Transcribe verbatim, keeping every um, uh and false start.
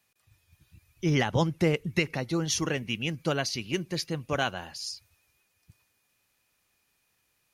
Labonte decayó en su rendimiento las siguientes temporadas.